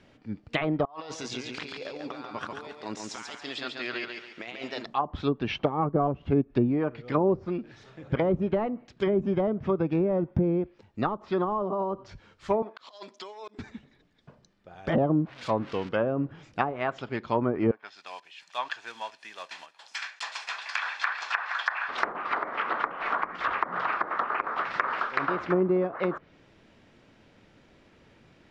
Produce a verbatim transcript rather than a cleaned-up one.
Alles, das ist wirklich unglaublich gut. Und das Zweite ist natürlich, wir haben einen absoluten Stargast heute, Jürg Grossen, Präsident, Präsident von der G L P, Nationalrat vom Kanton Bern. Bern, Kanton Bern. Hey, herzlich willkommen, Jürg, dass du da bist. Danke vielmals für die Einladung, Markus. Und jetzt müsst ihr... Jetzt